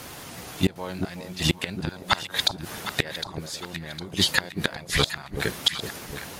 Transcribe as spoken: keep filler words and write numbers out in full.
Wir wollen einen intelligenteren Pakt, der der Kommission mehr Möglichkeiten der Einflussnahme gibt.